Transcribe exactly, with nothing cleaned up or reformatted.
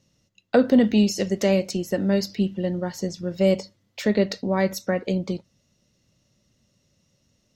Open abuse of the deities that most people in Russes revered triggered widespread indignation.